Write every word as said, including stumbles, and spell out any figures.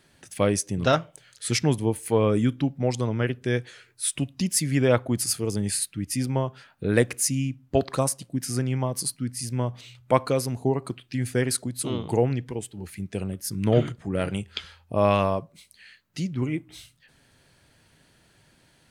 Това е истина. Да. Всъщност в YouTube може да намерите стотици видеа, които са свързани с стоицизма, лекции, подкасти, които се занимават с стоицизма. Пак казвам, хора като Тим Ферис, които са mm. огромни просто в интернет, са много популярни. А, ти дори...